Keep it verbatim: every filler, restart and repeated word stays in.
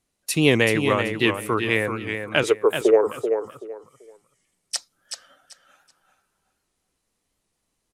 T N A, T N A run, run did for did him, him as a performer. As a performer.